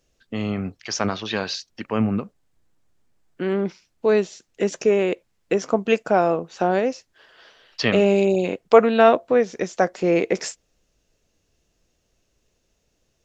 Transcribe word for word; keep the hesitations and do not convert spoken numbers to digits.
em, que están asociadas a este tipo de mundo? Mm, pues es que es complicado, ¿sabes? Sí, Eh, por un lado, pues está que ex-